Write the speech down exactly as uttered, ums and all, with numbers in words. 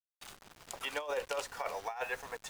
you know that it does cut a lot of different materials.